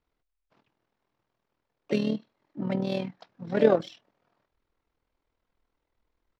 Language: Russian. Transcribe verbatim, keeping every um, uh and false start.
Ты мне врешь.